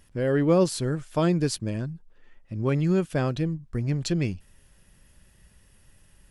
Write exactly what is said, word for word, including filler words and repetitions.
Very well, sir. Find this man, and when you have found him, bring him to me.